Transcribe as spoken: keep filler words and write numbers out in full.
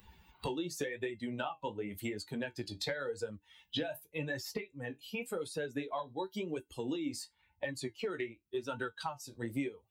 Police say they do not believe he is connected to terrorism. Jeff, in a statement, Heathrow says they are working with police and security is under constant review.